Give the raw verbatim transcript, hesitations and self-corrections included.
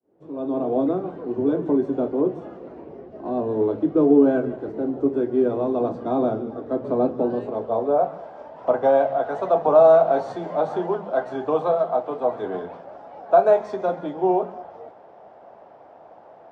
L'enhorabona, us volem felicitar tots. L'equip de govern, que estem tots aquí a dalt de l'escala, encapçalat pel nostre alcalde, perquè aquesta temporada ha sigut exitosa a tots els nivells. Tant èxit han tingut